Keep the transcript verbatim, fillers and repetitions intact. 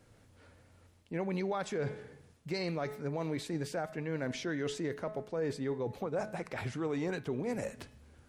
You know, when you watch a game like the one we see this afternoon, I'm sure you'll see a couple plays and you'll go, boy, that, that guy's really in it to win it.